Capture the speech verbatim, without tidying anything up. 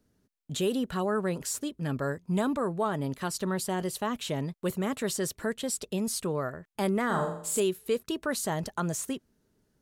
J D Power ranks Sleep Number number one in customer satisfaction with mattresses purchased in-store. And now, save fifty percent on the Sleep...